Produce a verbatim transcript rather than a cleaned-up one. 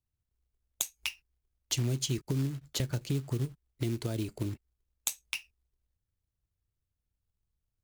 Kimwe ky'ikumi ky'akakiikuru n'emitwaro ikumi.